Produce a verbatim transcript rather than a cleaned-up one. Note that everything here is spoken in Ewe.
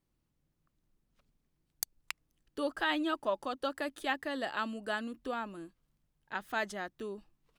To kae nye kɔkɔtɔ kekeake le Amuganutoa me? Afaja to.